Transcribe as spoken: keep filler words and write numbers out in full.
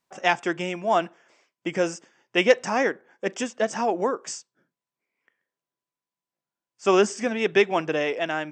after game one because they get tired. It just that's how it works. So this is going to be a big one today, and I'm